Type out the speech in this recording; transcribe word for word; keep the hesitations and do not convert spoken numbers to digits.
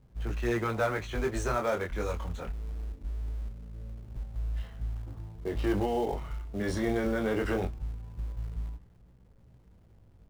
Türkiye'ye göndermek için de bizden haber bekliyorlar komutanım. Peki bu Mizgin denilen herifin